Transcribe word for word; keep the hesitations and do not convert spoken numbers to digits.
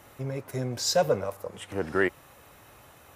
He make him seven of them. Good grief.